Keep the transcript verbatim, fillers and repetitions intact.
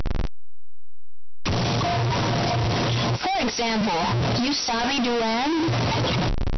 For example, you sabi duran?